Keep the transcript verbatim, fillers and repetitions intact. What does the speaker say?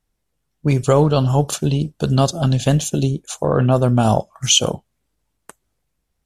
We rode on hopefully, but not uneventfully, for another mile or so.